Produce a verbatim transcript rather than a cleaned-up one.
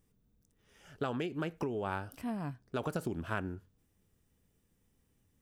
เราไม่ไม่กลัวเราก็จะสูญพันธุ์